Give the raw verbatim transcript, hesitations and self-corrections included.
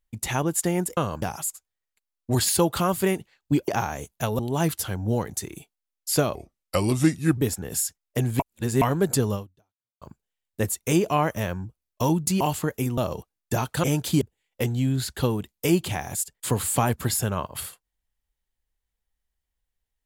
tablet stands, um, desks. We're so confident we I a lifetime warranty. So elevate your business and visit armadillo dot com. That's A R M O D offer a low dot com and keep and use code A C A S T for five percent off.